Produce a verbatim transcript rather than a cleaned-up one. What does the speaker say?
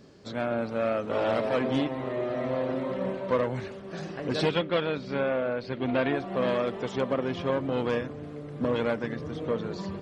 ganes d'agafar el llit, però bueno, això són coses eh, secundàries, però l'actuació a part d'això molt bé, malgrat aquestes coses.